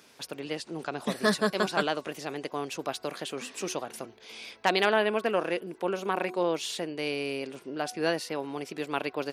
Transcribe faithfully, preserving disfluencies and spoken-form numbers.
pastoriles, nunca mejor dicho. Hemos hablado precisamente con su pastor Jesús Suso Garzón. También hablaremos de los re- pueblos más ricos, de los, las ciudades o municipios más ricos de